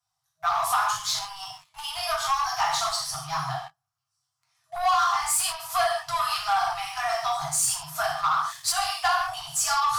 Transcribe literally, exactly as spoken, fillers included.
然后发出声音，你那个时候的感受是怎么样的？哇，很兴奋。对了，每个人都很兴奋哈。所以当你教